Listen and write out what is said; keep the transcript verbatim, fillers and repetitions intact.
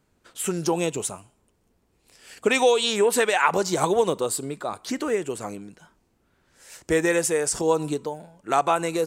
순종의 조상. 그리고 이 요셉의 아버지 야곱은 어떻습니까? 기도의 조상입니다. 베델에서의 서원기도, 라반에게